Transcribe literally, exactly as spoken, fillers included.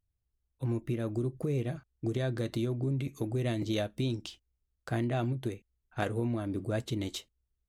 Omupiira gurikwera guri ahagati y'ogundi ogw'erangi ya pinki kandi aha mutwe hariho omwambi gwa kinekye.